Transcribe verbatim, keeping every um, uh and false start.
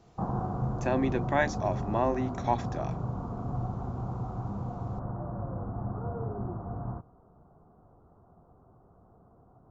Tell me the price of Maili Kofta.